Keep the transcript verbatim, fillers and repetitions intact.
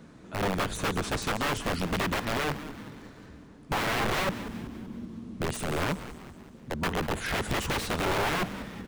à l'anniversaire de sacerdoce, au jubilé d'Ariel. Mais ça va. D'abord, le chef François Sarah,